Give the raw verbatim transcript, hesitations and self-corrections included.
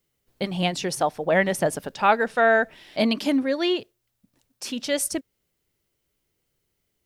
enhance your self-awareness as a photographer. And it can really teach us to